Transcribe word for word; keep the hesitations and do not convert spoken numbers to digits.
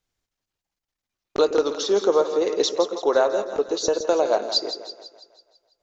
La traducció que va fer és poc acurada però té certa elegància.